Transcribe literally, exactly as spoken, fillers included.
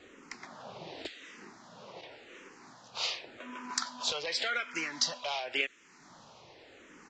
So as I start up the uh, the